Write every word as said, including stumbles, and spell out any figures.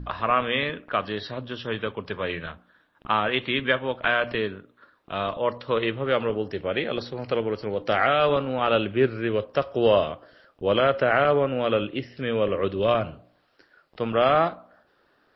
হারামের কাজে সাহায্য সহযোগিতা করতে পারি না। আর এটি ব্যাপক আয়াতের অর্থ এভাবে আমরা বলতে পারি, আল্লাহ সুবহানাহু ওয়া তাআলা বলেছেন ওয়া তাআওয়ানু আলাল বিররি ওয়াত তাকওয়া ওয়া লা তাআওয়ানু আলাল ইসমি ওয়াল উদওয়ান, তোমরা